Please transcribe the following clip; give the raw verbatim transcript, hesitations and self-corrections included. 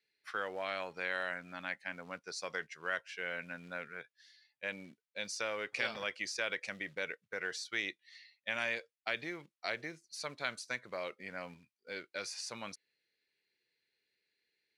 for a while there, and then I kind of went this other direction, and uh, and and so it can, yeah. like you said, it can be bitter, bittersweet. And I I do I do sometimes think about, you know, as someone